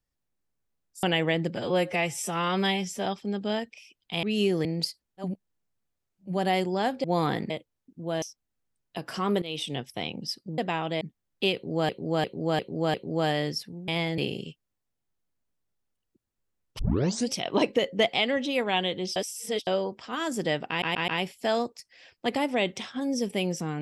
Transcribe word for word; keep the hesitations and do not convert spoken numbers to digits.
when I read the book, like I saw myself in the book, and really what I loved, one, it was a combination of things about it. It what what what what was really positive. Like the the energy around it is just so positive. I I, I felt like I've read tons of things on